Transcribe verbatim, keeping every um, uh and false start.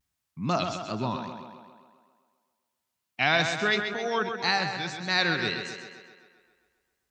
must align. As straightforward as this matter is,